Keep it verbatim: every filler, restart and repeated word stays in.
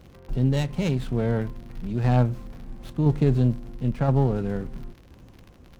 in that case where you have school kids in, in trouble or they're